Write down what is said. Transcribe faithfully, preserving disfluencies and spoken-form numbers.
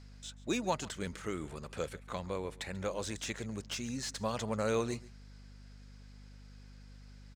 We wanted to improve on the perfect combo of tender Aussie chicken with cheese, tomato and aioli.